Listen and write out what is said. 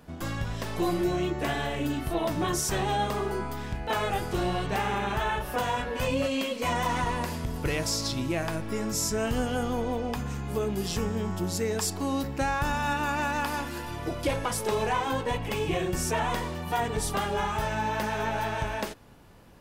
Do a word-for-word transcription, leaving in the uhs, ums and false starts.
Com muita informação para toda a família. Preste atenção, vamos juntos escutar o que a Pastoral da Criança vai nos falar.